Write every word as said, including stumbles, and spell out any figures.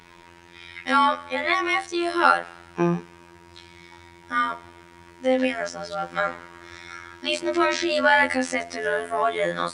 Ja, jag lämnar efter gehör. Mm. Ja, det menas alltså att man lyssnar på en skiva eller kassett eller radio eller något.